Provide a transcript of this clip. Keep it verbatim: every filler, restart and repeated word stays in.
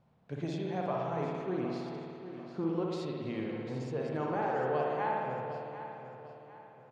Because you have a high priest who looks at you and says, no matter what happens,